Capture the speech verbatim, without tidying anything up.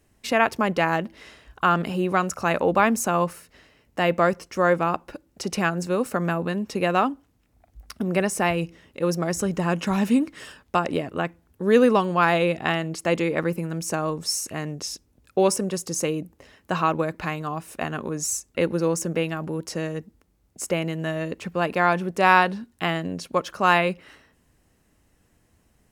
Shout out to my dad. Um, he runs Clay all by himself. They both drove up to Townsville from Melbourne together. I'm going to say it was mostly dad driving, but yeah, like really long way, and they do everything themselves, and awesome just to see the hard work paying off. And it was it was awesome being able to stand in the Triple Eight garage with dad and watch Clay.